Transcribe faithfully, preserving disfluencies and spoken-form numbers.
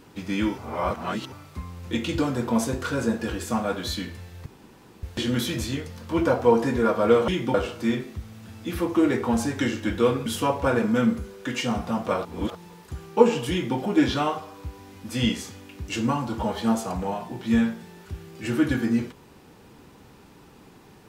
vidéo et qui donne des conseils très intéressants là-dessus. Je me suis dit, pour t'apporter de la valeur ajoutée, il faut que les conseils que je te donne ne soient pas les mêmes que tu entends partout. Aujourd'hui, beaucoup de gens disent, je manque de confiance en moi ou bien je veux devenir